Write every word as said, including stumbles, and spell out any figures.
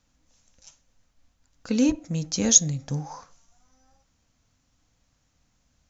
клип мятежный дух